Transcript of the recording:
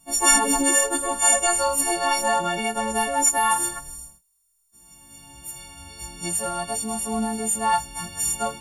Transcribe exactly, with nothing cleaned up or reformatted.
実は私もそうなんですが